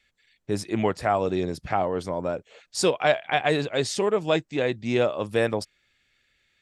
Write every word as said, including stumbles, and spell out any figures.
his immortality and his powers and all that. So I I I sort of like the idea of Vandal